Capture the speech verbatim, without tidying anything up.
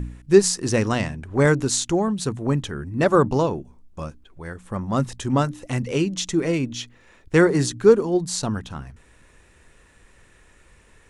This is a land where the storms of winter never blow, but where from month to month and age to age there is good old summertime.